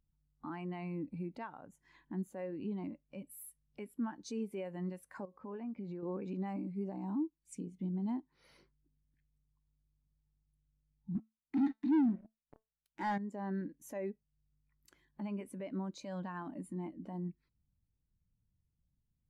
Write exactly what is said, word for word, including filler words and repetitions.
I know who does. And so, you know, it's it's much easier than just cold calling because you already know who they are. Excuse me a minute. And um, so I think it's a bit more chilled out, isn't it, than